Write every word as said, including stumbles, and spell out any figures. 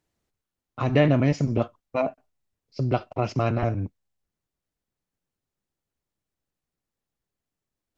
Ada namanya seblak pra- seblak prasmanan.